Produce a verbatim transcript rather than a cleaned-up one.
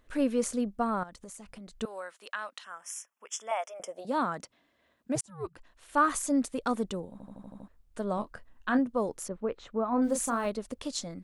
previously barred the second door of the outhouse, which led into the yard. Mister Rook fastened the other door, the lock and bolts of which were on the side of the kitchen,